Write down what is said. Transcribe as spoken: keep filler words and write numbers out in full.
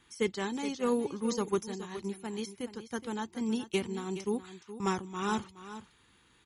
Sedrana ireo loza voajanahary ny fanesy tato anatin'ny herinandro maromaro.